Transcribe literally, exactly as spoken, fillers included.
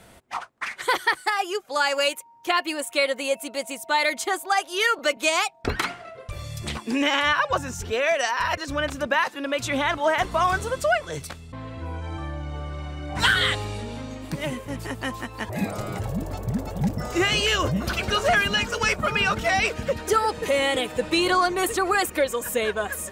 You flyweights! Cappy was scared of the itsy-bitsy spider just like you, Baguette! Nah, I wasn't scared. I just went into the bathroom to make sure Hannibal had fallen into the toilet. Hey, you! Keep those hairy legs away from me, okay? Don't panic. The beetle and Mister Whiskers will save us.